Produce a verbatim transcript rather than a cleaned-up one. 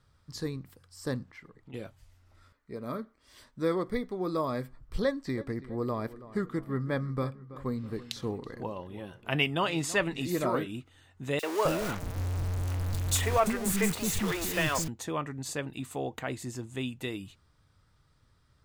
nineteenth century. Yeah. You know? There were people alive, plenty of people alive, who could remember Queen Victoria. Well, yeah. And in nineteen seventy-three, you know, there were two hundred fifty-three thousand two hundred seventy-four cases of V D.